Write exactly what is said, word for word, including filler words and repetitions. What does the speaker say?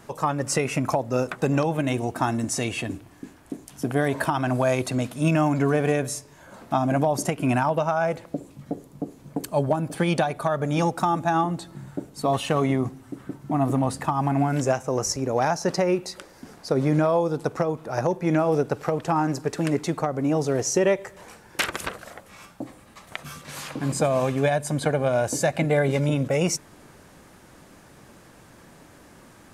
condensation called the, the Novanagle condensation. It's a very common way to make enone derivatives. Um, it involves taking an aldehyde, a one three dicarbonyl compound. So I'll show you one of the most common ones, ethyl acetoacetate. So you know that the pro I hope you know that the protons between the two carbonyls are acidic. And so you add some sort of a secondary amine base.